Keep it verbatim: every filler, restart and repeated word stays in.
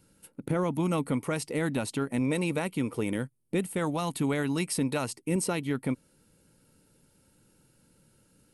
Parabuno compressed air duster and mini vacuum cleaner. Bid farewell to air leaks and dust inside your computer.